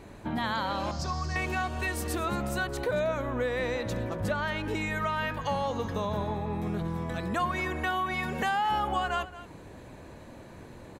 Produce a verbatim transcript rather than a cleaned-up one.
now. Toning up this took such courage. I'm dying here, I'm all alone. I know you know you know what I'm